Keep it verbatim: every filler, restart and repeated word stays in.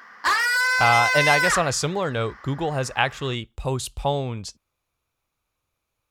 Uh, and I guess on a similar note, Google has actually postponed